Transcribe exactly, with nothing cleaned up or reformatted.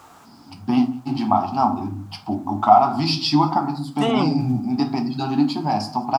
bem demais. Não, ele, tipo, o cara vestiu a camisa do Superman independente de onde ele estivesse. Então, pra